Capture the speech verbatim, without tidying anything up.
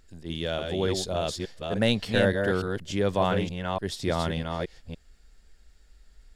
the uh, voice of the main character, Giovanni Cristiani.